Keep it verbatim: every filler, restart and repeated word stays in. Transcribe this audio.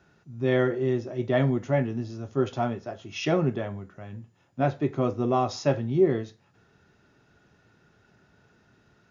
there is a downward trend, and this is the first time it's actually shown a downward trend. And that's because the last seven years